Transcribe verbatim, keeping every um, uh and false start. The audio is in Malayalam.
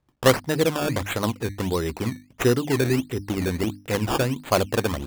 പ്രശ്നകരമായ ഭക്ഷണം എത്തുമ്പോഴേക്കും ചെറുകുടലിൽ എത്തിയില്ലെങ്കിൽ എൻസൈം ഫലപ്രദമല്ല.